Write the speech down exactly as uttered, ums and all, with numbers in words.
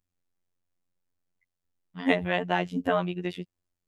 É verdade. Então, amigo, deixa eu